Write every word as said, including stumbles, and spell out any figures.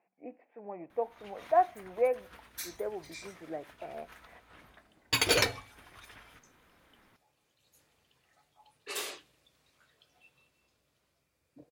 eat too much, you talk too much. That is where the devil begins to like, eh.